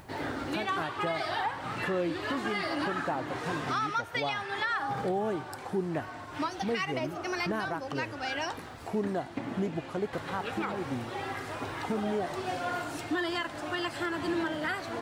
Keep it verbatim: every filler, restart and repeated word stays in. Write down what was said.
ท่านอาจจะเคยได้ยินคนกล่าวกับท่านอย่างนี้บอกว่าโอ้ยคุณน่ะไม่เห็นน่ารักเลยคุณน่ะมีบุคลิกภาพที่ไม่ดีคุณเนี่ย